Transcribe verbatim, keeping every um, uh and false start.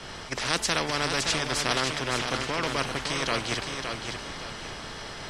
اتحاد سره ونه ده چې د سالنګ تونل په دواړو برخو کې راګیر